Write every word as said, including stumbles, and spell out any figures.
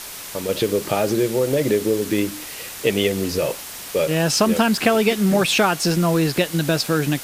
How much of a positive or negative will it be in the end result? But yeah, sometimes you know, Kelly getting more shots isn't always getting the best version of